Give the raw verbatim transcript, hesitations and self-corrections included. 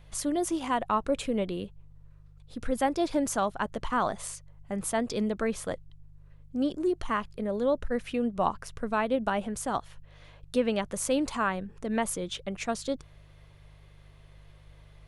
As soon as he had opportunity, he presented himself at the palace and sent in the bracelet, neatly packed in a little perfumed box provided by himself, giving at the same time the message entrusted